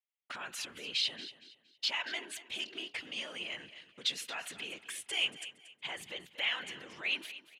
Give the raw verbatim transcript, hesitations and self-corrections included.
Conservation. Chapman's pygmy chameleon, which is thought to be extinct, has been found in the rainforest.